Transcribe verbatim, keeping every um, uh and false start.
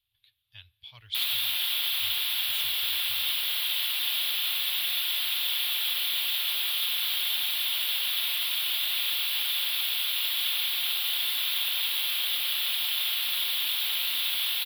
and Potter Stewart wrote dissenting opinions.